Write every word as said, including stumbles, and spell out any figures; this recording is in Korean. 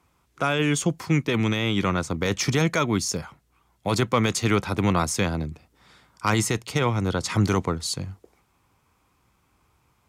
딸 소풍 때문에 일어나서 메추리알 까고 있어요. 어젯밤에 재료 다듬어 놨어야 하는데 아이 셋 케어하느라 잠들어 버렸어요.